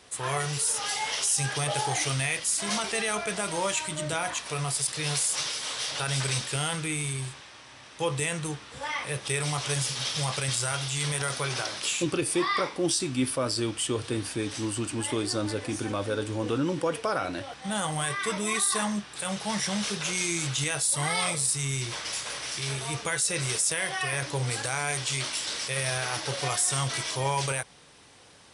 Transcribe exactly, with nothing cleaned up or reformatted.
Forms, cinquenta colchonetes e material pedagógico e didático para nossas crianças estarem brincando e podendo é, ter uma, um aprendizado de melhor qualidade. Um prefeito, para conseguir fazer o que o senhor tem feito nos últimos dois anos aqui em Primavera de Rondônia, não pode parar, né? Não, é, tudo isso é um, é um conjunto de, de ações e, e, e parcerias, certo? É a comunidade, é a população que cobra,